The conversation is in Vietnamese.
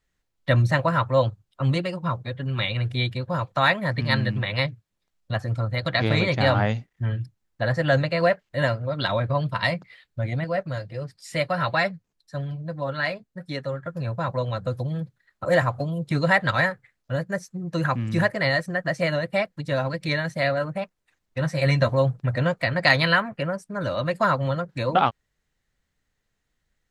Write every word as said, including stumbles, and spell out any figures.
trùm sang khóa học luôn. Ông biết mấy cái khóa học kiểu trên mạng này kia, kiểu khóa học toán hay tiếng Anh trên Ừ, mạng ấy, là thường thường sẽ có trả ghê phí vậy này kia không? trời. Ừ. Là nó sẽ lên mấy cái web, đấy là web lậu hay cũng không phải, mà kiểu mấy web mà kiểu xe khóa học ấy, xong nó vô nó lấy, nó chia tôi rất nhiều khóa học luôn, mà tôi cũng ý là học cũng chưa có hết nổi á. Nó, nó, tôi học chưa Ừ. hết cái này, nó nó đã share tôi cái khác, tôi chờ học cái kia nó share với cái khác, kiểu nó share liên tục luôn, mà kiểu nó cài nó cài nhanh lắm, kiểu nó nó lựa mấy khóa học mà nó kiểu Đó,